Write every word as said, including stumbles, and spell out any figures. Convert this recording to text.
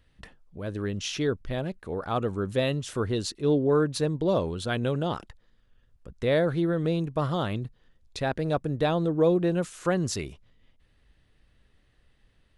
Whether in sheer panic or out of revenge for his ill words and blows, I know not. But there he remained behind, tapping up and down the road in a frenzy.